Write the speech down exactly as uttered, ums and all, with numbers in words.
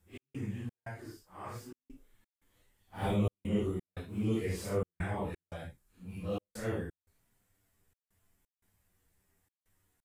he can do that because honestly, I don't know if you remember, like, we look at serving now, it's like, we love serving.